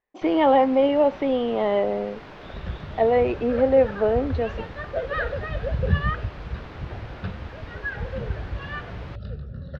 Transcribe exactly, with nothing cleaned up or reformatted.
Sim, ela é meio assim, é... ela é irrelevante, assim.